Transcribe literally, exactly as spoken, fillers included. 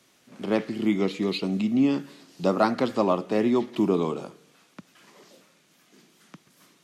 Rep irrigació sanguínia de branques de l'artèria obturadora.